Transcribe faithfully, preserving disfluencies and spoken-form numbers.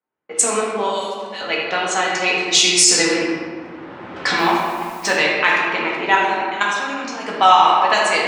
It's on the floor, like double-sided tape for the shoes so they wouldn't come off, so that I could get my feet out. And I was holding onto like a bar, but that's it.